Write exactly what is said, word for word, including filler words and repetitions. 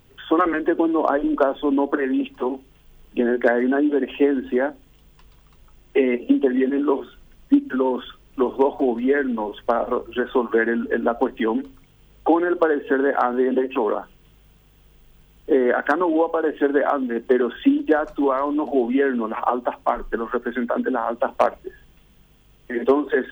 solamente cuando hay un caso no previsto y en el que hay una divergencia, eh, intervienen los, los, los dos gobiernos para resolver el, el, la cuestión con el parecer de ANDE y Electrobras. Eh, acá no hubo parecer de ANDE, pero sí ya actuaron los gobiernos, las altas partes, los representantes de las altas partes. Entonces,